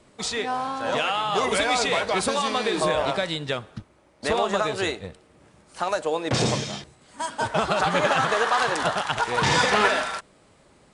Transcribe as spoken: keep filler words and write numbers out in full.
씨, 야, 우승민 씨, 소감 한마디 해주세요. 여기까지 인정. 메모지 상주의 네. 상당히 좋은 입 부탁합니다. 자신이 사람 대접 받아야 됩니다. 예.